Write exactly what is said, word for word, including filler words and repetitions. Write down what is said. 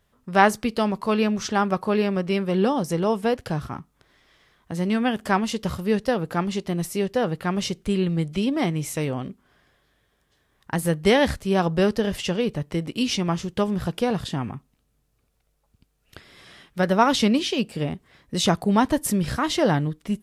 ואז פתאום הכל יהיה מושלם והכל יהיה מדהים, ולא, זה לא עובד ככה. אז אני אומרת, כמה שתחווי יותר, וכמה שתנסי יותר, וכמה שתלמדי מהניסיון, אז הדרך תהיה הרבה יותר אפשרית, את תדעי שמשהו טוב מחכה לך שמה. והדבר השני שיקרה, זה שעקומת הצמיחה שלנו